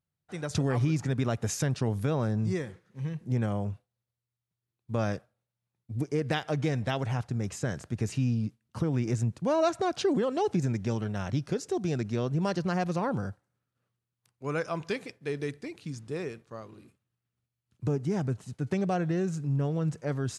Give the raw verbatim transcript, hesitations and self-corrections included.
I think that's to where he's going to be like the central villain. Yeah. Mm-hmm. You know, but it, that again, that would have to make sense because he clearly isn't. Well, that's not true. We don't know if he's in the guild or not. He could still be in the guild. He might just not have his armor. Well, they, I'm thinking they, they think he's dead probably. But yeah, but the thing about it is no one's ever